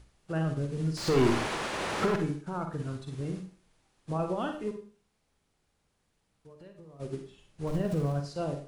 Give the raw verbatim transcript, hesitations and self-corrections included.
floundered in the sea. Prithee, hearken unto me. My wife, whatever I wish, whatever I say,